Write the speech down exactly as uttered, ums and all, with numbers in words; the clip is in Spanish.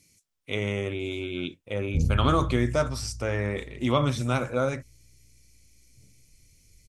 El, el fenómeno que ahorita pues, este, iba a mencionar era de